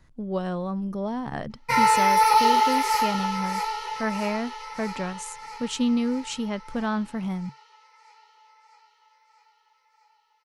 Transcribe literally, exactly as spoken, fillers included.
Well, I'm glad, he says, coldly scanning her, her hair, her dress, which he knew she had put on for him.